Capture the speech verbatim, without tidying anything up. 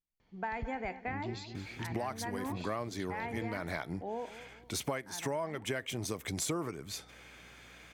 blocks away from Ground Zero in Manhattan, despite the strong objections of conservatives.